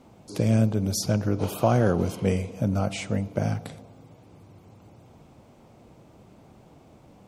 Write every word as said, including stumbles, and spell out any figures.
Stand in the center of the fire with me and not shrink back.